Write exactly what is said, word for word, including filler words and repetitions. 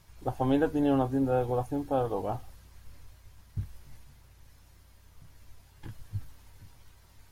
La familia tenía una tienda de decoración para el hogar.